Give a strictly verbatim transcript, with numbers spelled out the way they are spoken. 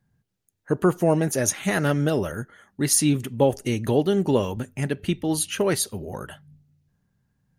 Her performance as Hannah Miller received both a Golden Globe and a People's Choice Award.